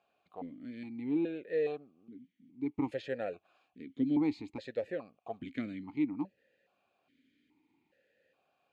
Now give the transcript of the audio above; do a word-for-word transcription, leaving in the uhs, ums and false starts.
con eh, nivel eh, de profesional, ¿cómo ves esta situación? Complicada, imagino, ¿no?